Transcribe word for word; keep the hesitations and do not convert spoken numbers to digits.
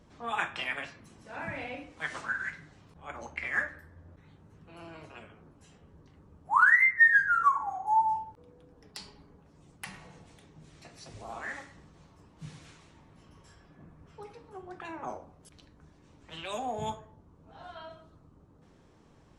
Oh, damn it. Sorry. I don't care. Take some water. What the hell? Hello? Hello?